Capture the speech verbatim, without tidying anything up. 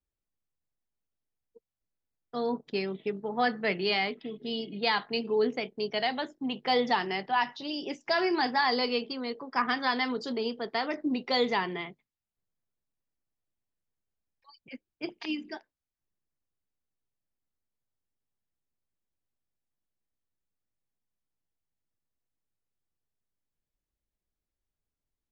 Okay okay, बहुत बढ़िया है, क्योंकि ये आपने गोल सेट नहीं करा है, बस निकल जाना है। तो एक्चुअली इसका भी मजा अलग है कि मेरे को कहाँ जाना है मुझे नहीं पता है, बट निकल जाना है। इस इस चीज का।